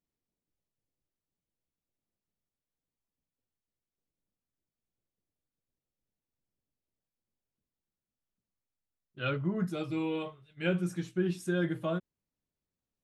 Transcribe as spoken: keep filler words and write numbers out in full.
Ja gut, also mir hat das Gespräch sehr gefallen.